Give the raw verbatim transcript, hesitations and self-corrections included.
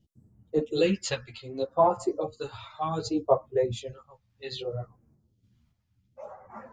It later became the party of the Haredi population of Israel.